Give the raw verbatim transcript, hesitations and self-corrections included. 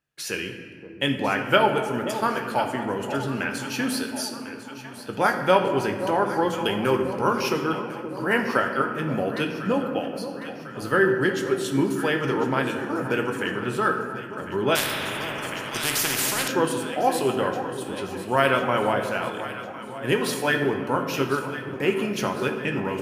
City, and Black Velvet from Atomic Coffee Roasters in Massachusetts. The Black Velvet was a dark roast with a note of burnt sugar, graham cracker, and malted milk balls. It was a very rich but smooth flavor that reminded her a bit of her favorite dessert, a brulee. The Big City French roast is also a dark roast, which is right up my wife's alley. And it was flavored with burnt sugar, baking chocolate, and roasted